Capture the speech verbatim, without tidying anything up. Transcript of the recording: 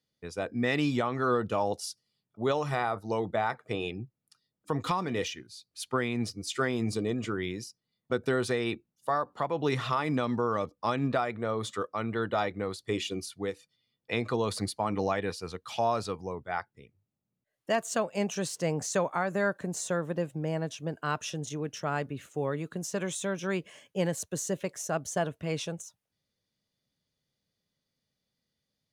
is that many younger adults will have low back pain from common issues, sprains and strains and injuries, but there's a far probably high number of undiagnosed or underdiagnosed patients with ankylosing spondylitis as a cause of low back pain. That's so interesting. So are there conservative management options you would try before you consider surgery in a specific subset of patients?